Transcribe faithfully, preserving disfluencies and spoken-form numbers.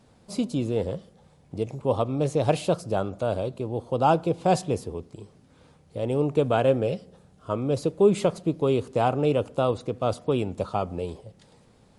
ऐसी चीज़ें हैं जिनको हम में से हर शख्स जानता है कि वो खुदा के फ़ैसले से होती हैं, यानी उनके बारे में हम में से कोई शख्स भी कोई इख्तियार नहीं रखता, उसके पास कोई इंतखाब नहीं है।